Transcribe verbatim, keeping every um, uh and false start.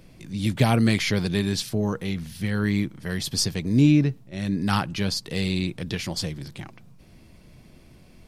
you've got to make sure that it is for a very, very specific need and not just a additional savings account.